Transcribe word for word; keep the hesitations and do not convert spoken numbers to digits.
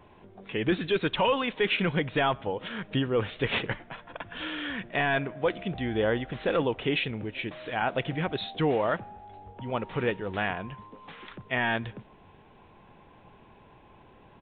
Okay, this is just a totally fictional example. Be realistic here. And what you can do there, you can set a location which it's at. Like if you have a store, you want to put it at your land. And